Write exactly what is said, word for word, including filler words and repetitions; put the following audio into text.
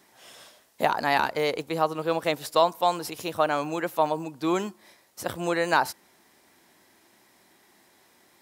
Ja, nou ja, ik had er nog helemaal geen verstand van, dus ik ging gewoon naar mijn moeder van, wat moet ik doen? Zeg mijn moeder, nou...